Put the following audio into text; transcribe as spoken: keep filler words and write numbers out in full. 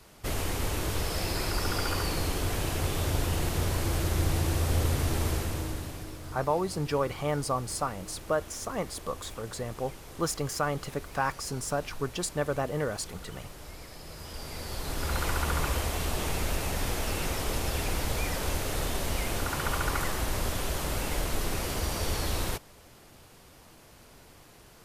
I've always enjoyed hands-on science, but science books, for example, listing scientific facts and such, were just never that interesting to me.